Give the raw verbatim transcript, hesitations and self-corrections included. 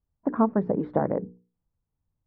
the conference that you started.